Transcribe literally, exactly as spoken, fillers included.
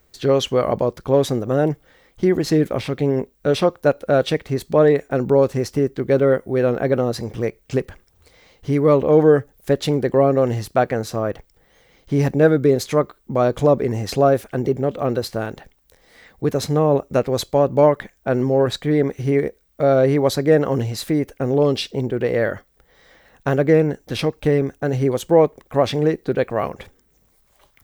jaws were about to close on the man, he received a shocking a shock that uh, checked his body and brought his teeth together with an agonizing cl- clip. He whirled over, fetching the ground on his back and side. He had never been struck by a club in his life and did not understand. With a snarl that was part bark and more scream, he uh, he was again on his feet and launched into the air. And again the shock came, and he was brought crushingly to the ground.